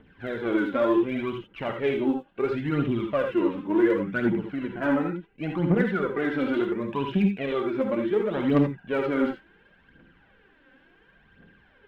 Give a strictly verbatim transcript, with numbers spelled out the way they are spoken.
Jefe de Estados Unidos, Chuck Hagel, recibió en su despacho a su colega británico Philip Hammond y en conferencia de prensa se le preguntó si en la desaparición del avión, ya sabes,